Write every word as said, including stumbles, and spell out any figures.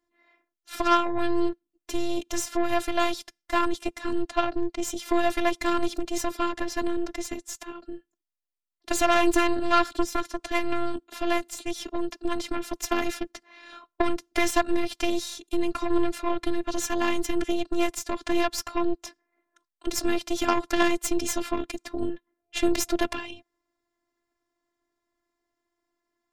Frauen, die das vorher vielleicht gar nicht gekannt haben, die sich vorher vielleicht gar nicht mit dieser Frage auseinandergesetzt haben. Das Alleinsein macht uns nach der Trennung verletzlich und manchmal verzweifelt. Und deshalb möchte ich in den kommenden Folgen über das Alleinsein reden, jetzt doch der Herbst kommt. Und das möchte ich auch bereits in dieser Folge tun. Schön bist du dabei.